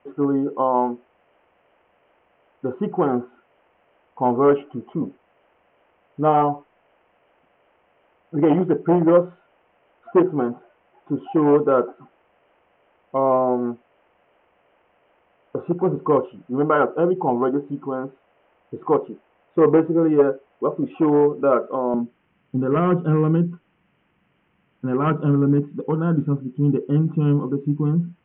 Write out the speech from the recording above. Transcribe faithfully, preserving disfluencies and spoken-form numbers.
Usually, um, the sequence converge to two. Now, we can use the previous statement to show that um, the sequence is Cauchy. Remember that every convergent sequence is Cauchy. So basically, uh, we have to show that um, in the large element, in a large element, the ordinary distance between the n term of the sequence